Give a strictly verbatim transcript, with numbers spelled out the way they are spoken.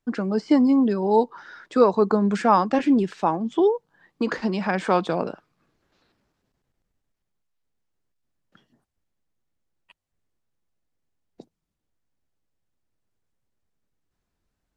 整个现金流就也会跟不上，但是你房租你肯定还是要交的。